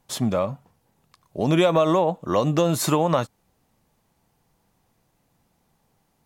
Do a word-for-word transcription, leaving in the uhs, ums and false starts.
좋습니다. 오늘이야말로 런던스러운 아침.